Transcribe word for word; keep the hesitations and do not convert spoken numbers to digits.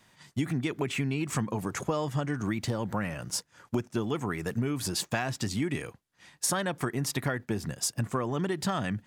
You can get what you need from over twelve hundred retail brands, with delivery that moves as fast as you do. Sign up for Instacart Business, and for a limited time,